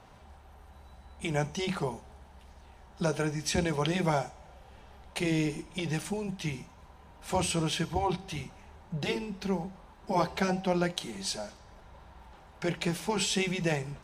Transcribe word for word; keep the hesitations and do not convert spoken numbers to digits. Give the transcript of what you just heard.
In antico la tradizione voleva che i defunti fossero sepolti dentro o accanto alla chiesa, perché fosse evidente